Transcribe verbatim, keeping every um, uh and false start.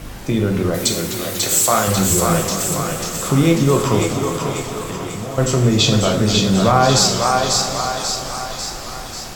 Theater director. Define your life. Create your profile. More information by visiting Rise.